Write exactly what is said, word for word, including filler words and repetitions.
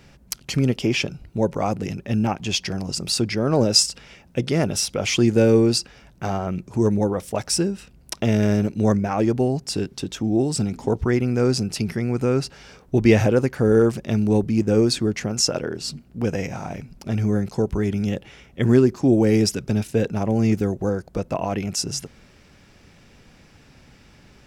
communication more broadly, and, and not just journalism. So journalists, again, especially those um, who are more reflexive and more malleable to, to tools and incorporating those and tinkering with those, will be ahead of the curve and will be those who are trendsetters with A I and who are incorporating it in really cool ways that benefit not only their work, but the audiences.